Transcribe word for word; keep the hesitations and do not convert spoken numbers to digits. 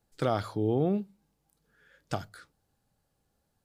strachu. Tak.